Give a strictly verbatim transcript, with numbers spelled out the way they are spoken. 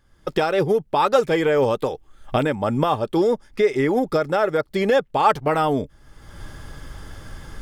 ત્યારે હું પાગલ થઈ રહ્યો હતો અને મનમાં હતું કે એવું કરનાર વ્યક્તિને પાઠ ભણાવું.